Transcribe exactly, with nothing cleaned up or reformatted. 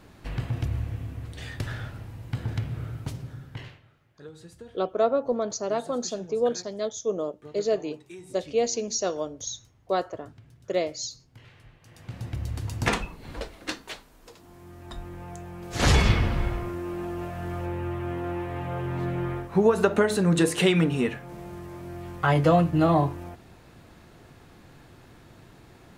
La prova començarà quan sentiu el senyal sonor, és a dir, d'aquí a cinc segons. quatre, tres... Who was the person who just came in here? I don't know.